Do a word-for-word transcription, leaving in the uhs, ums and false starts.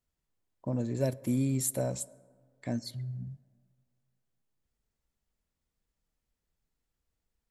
¿Conoces artistas, canciones?